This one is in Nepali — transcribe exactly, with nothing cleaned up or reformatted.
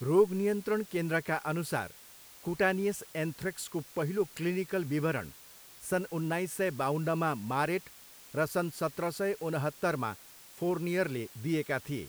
रोग नियन्त्रण केन्द्रका अनुसार कुटानियस एन्थ्रेक्सको पहिलो क्लिनिकल विवरण सन् उन्नाइस सय बाउन्नमा मारेट र सन् सत्र सय उनहत्तरमा फोर्नियरले दिएका थिए।